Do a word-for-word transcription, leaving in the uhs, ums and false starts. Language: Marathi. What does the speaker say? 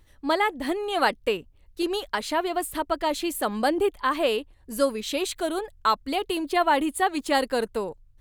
मला धन्य वाटते की मी अशा व्यवस्थापकाशी संबंधित आहे जो विशेष करून आपल्या टीमच्या वाढीचा विचार करतो.